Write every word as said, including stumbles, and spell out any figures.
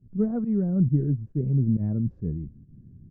Gravity around here is the same as in Atom City.